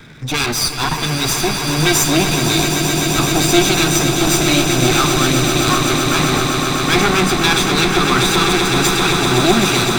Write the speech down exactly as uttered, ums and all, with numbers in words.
Jess, often misleadingly, of precision and simplicity in the outline of the object measure. Measurements of national income are subject to this type of illusion